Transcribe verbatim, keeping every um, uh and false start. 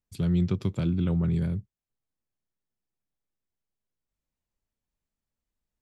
aislamiento total de la humanidad.